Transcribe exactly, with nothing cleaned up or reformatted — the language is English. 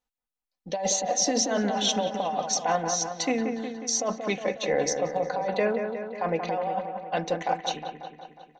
Daisetsuzan National Park spans two sub-prefectures of Hokkaido, Kamikawa, and Tokachi.